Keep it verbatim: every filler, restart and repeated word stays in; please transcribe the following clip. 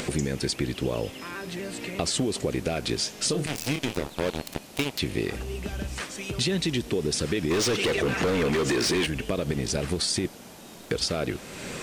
movimento espiritual. As suas qualidades são visíveis a olhos quem te vê. Diante de toda essa beleza que acompanha o meu desejo de parabenizar você, aniversário,